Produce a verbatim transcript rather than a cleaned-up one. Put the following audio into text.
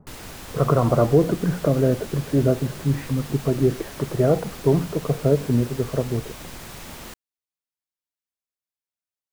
Программа работы представляется председательствующему при поддержке секретариата в том, что касается методов работы.